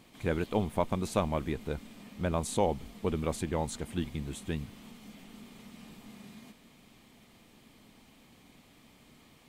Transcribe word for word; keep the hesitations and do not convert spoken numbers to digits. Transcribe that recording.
kräver ett omfattande samarbete mellan Saab och den brasilianska flygindustrin.